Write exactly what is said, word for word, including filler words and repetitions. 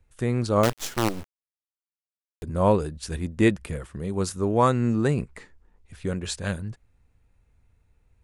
things are true. The knowledge that he did care for me was the one link, if you understand.